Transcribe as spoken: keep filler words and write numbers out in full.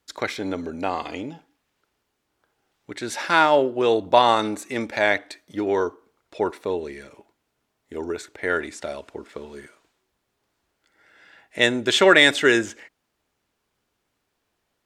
It's question number nine, which is how will bonds impact your portfolio, your risk parity style portfolio? And the short answer is